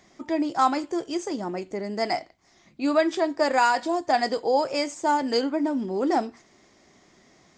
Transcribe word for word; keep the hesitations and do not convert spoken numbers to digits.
கூட்டணி அமைத்து இசையமைத்திருந்தனர். யுவன் சங்கர் ராஜா தனது ஓ எஸ் ஆர் நிறுவனம் மூலம்